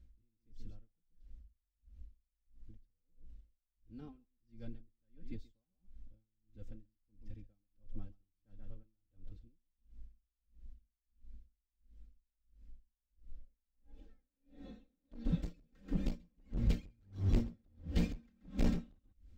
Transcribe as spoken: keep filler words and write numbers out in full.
ስላደረኩት እና አሁን እዚህ ጋር እንደምታዩት የሷ ዘፈን ኮምፒውተር ጋር መጣሁት ማለት ነው ያዳውና ያምጡት ነው